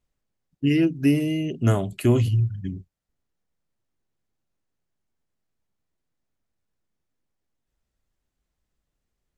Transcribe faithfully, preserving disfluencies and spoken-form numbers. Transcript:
Meu Deus. Não, que horrível.